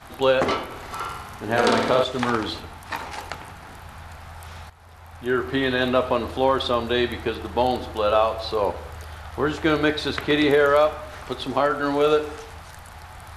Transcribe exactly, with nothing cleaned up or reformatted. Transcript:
split and have my customers European end up on the floor someday because the bone split out. So we're just going to mix this kitty hair up, put some hardener with it,